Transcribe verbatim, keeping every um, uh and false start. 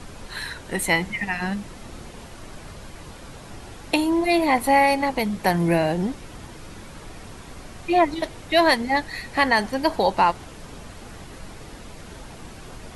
我想想，因为他在那边等人，对呀，就就很像他拿这个火把